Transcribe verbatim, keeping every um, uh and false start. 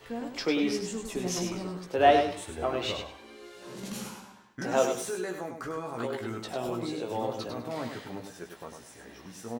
trees to the seasons. Today, I want to Le jour se lève encore avec le premier jour de printemps et que pour montrer cette phrase, c'est réjouissant.